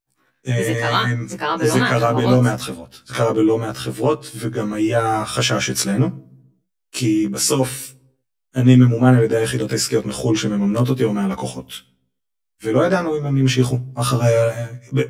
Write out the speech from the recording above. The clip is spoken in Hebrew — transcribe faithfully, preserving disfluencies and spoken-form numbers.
וזה קרה, זה קרה בלא מעט חברות. זה קרה בלא מעט חברות. זה קרה בלא מעט חברות, וגם היה חשש אצלנו, כי בסוף אני ממומן על ידי היחידות העסקיות מחול שמממנות אותי או מהלקוחות. ולא ידענו אם הם ימשיכו אחרי,